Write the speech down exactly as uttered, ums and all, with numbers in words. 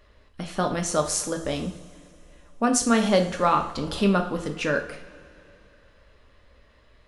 I felt myself slipping. Once my head dropped and came up with a jerk.